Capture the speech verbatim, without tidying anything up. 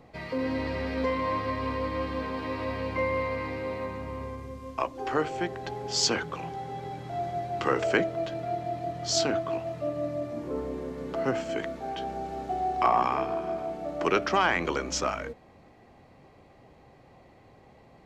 A perfect circle. Perfect circle. Perfect. Ah, put a triangle inside.